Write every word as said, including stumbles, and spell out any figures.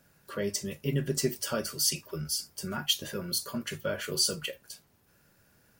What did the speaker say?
creating an innovative title sequence to match the film's controversial subject.